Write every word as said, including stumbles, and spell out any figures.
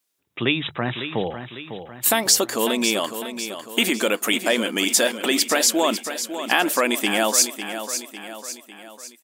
Please press four. Thanks for calling Eon. If you've got a prepayment meter, please press one. And for anything else,